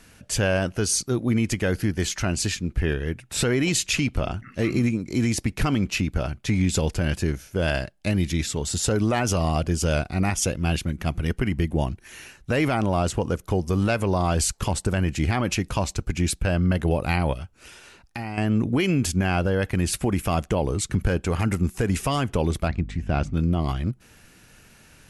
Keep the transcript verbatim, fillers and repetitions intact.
Uh, there's, uh, we need to go through this transition period. So it is cheaper. It, it is becoming cheaper to use alternative uh, energy sources. So Lazard is a, an asset management company, a pretty big one. They've analysed what they've called the levelized cost of energy, how much it costs to produce per megawatt hour. And wind now, they reckon, is forty-five dollars compared to one hundred thirty-five dollars back in two thousand nine.